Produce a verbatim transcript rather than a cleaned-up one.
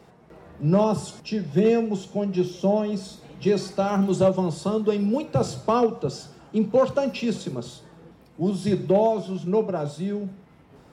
Nós tivemos condições de estarmos avançando em muitas pautas importantíssimas. Os idosos no Brasil